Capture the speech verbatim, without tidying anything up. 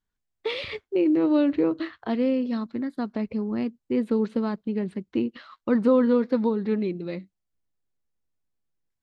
नींद में बोल रही हूँ, अरे यहाँ पे ना सब बैठे हुए हैं, इतने जोर से बात नहीं कर सकती, और जोर जोर से बोल रही हूँ नींद में।